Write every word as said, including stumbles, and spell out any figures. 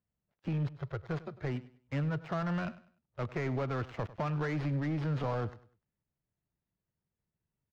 teams to participate in the tournament, okay, whether it's for fundraising reasons or